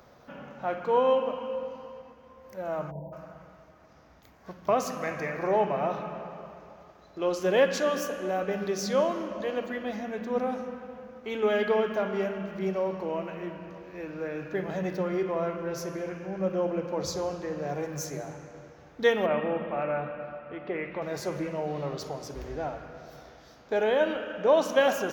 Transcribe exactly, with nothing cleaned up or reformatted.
Jacob, um, básicamente roba los derechos, la bendición de la primogenitura, y luego también vino con el, el, el primogénito iba a recibir una doble porción de la herencia. De nuevo, para que con eso vino una responsabilidad. Pero él dos veces